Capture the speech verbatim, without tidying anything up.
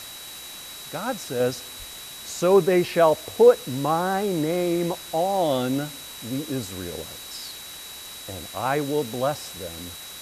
God says, so they shall put my name on the Israelites, and I will bless them